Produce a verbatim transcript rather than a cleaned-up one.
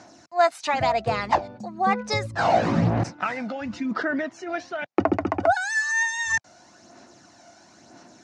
Let's try that again. What does... I am going to commit suicide.